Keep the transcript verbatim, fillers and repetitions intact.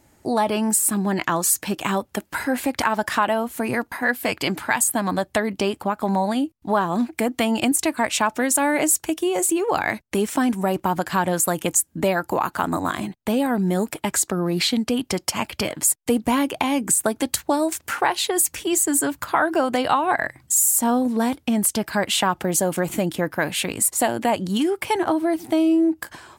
letting someone else pick out the perfect avocado for your perfect impress them on the third date guacamole? Well, good thing Instacart shoppers are as picky as you are. They find ripe avocados like it's their guac on the line. They are milk expiration date detectives. They bag eggs like the twelve precious pieces of cargo they are. So let Instacart shoppers overthink your groceries so that you can overthink